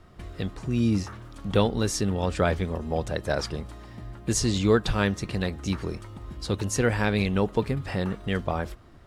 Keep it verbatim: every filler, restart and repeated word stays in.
And please don't listen while driving or multitasking. This is your time to connect deeply, so consider having a notebook and pen nearby.